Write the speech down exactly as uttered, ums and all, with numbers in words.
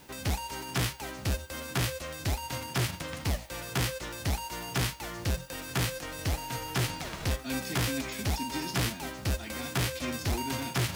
I'm taking a trip to Disneyland. I got the kids loaded up.